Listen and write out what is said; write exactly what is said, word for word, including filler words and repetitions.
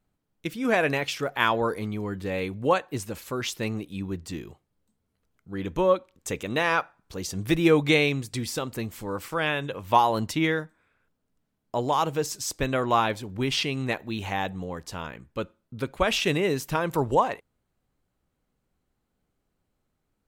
If you had an extra hour in your day, what is the first thing that you would do? Read a book, take a nap, play some video games, do something for a friend, volunteer. A lot of us spend our lives wishing that we had more time. But the question is, time for what?